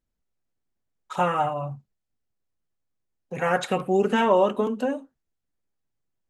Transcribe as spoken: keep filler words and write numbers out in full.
हाँ, राज कपूर था और कौन था?